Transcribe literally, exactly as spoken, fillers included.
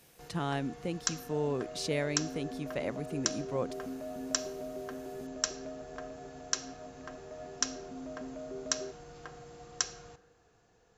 Time. Thank you for sharing. Thank you for everything that you brought.